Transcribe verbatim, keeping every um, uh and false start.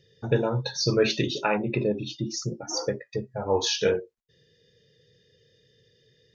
anbelangt, so möchte ich einige der wichtigsten Aspekte herausstellen.